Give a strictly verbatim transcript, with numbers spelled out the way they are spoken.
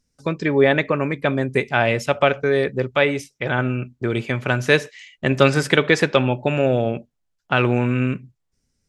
contribuían económicamente a esa parte de- del país eran de origen francés. Entonces creo que se tomó como algún